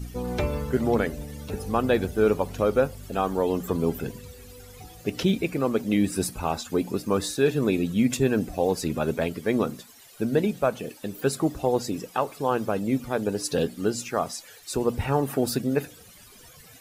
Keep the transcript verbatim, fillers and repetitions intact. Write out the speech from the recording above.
Good morning. It's Monday the third of October and I'm Roland from Milford. The key economic news this past week was most certainly the U-turn in policy by the Bank of England. The mini-budget and fiscal policies outlined by new Prime Minister Liz Truss saw the pound fall significantly.